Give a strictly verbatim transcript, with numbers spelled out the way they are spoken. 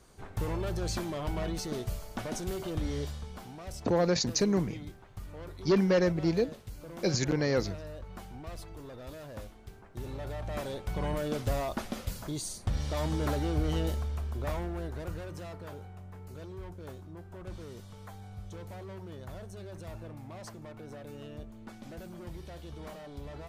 Corona जैसी महामारी से बचने के लिए मास्क कोलाश नتنومي ين مرم ليلن ازلونا يازو मास्क को लगाना है। ये लगातार कोरोना योद्धा इस काम में लगे हुए हैं। गाँव में घर घर जाकर, गलियों पे, नुक्कड़ों पे, चौपालों में हर जगह जाकर मास्क बांटे जा रहे हैं। मैडम योगिता के द्वारा लगा